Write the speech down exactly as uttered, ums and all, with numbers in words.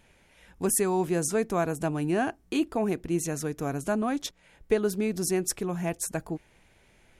Você ouve às oito horas da manhã e com reprise às oito horas da noite pelos mil e duzentos quilohertz da Cultura.